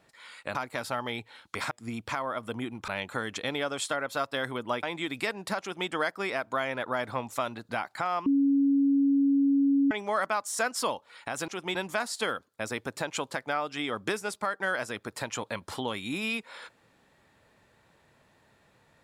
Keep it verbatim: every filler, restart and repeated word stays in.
And Podcast Army, behind the power of the mutant. I encourage any other startups out there who would like you to get in touch with me directly at brian at ride home fund dot com. Learning more about Sensal as an with me an investor, as a potential technology or business partner, as a potential employee.